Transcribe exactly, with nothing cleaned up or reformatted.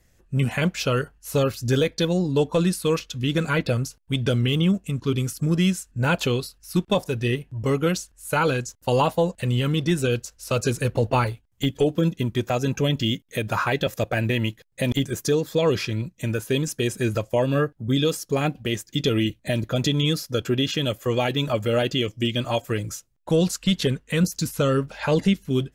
New Hampshire serves delectable locally sourced vegan items with the menu including smoothies, nachos, soup of the day, burgers, salads, falafel, and yummy desserts such as apple pie. It opened in two thousand twenty at the height of the pandemic, and it is still flourishing in the same space as the former Willow's plant-based eatery and continues the tradition of providing a variety of vegan offerings. Cole's Kitchen aims to serve healthy food